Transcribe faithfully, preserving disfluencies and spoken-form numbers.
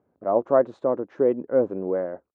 but I'll try to start a trade in earthenware.